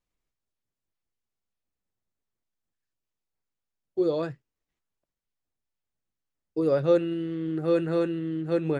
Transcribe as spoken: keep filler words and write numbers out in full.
Ui rồi, ui rồi, hơn hơn hơn hơn mười